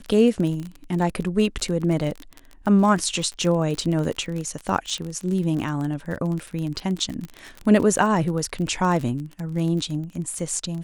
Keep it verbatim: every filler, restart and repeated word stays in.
gave me, and I could weep to admit it, a monstrous joy to know that Teresa thought she was leaving Alan of her own free intention, when it was I who was contriving, arranging, insisting,